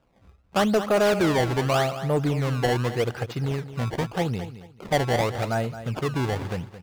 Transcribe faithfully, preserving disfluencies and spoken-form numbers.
पान्डबकारा दैबाज्रुमा नवी मुम्बाइ नोगोर खाथिनि मोनसे थावनि हरबाराव थानाय मोनसे दैबाज्रुम।